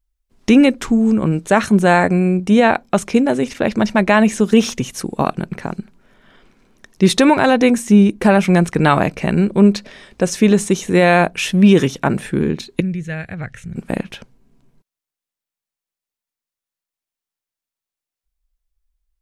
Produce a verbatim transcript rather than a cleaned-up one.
Dinge tun und Sachen sagen, die er aus Kindersicht vielleicht manchmal gar nicht so richtig zuordnen kann. Die Stimmung allerdings, die kann er schon ganz genau erkennen und dass vieles sich sehr schwierig anfühlt in dieser Erwachsenenwelt.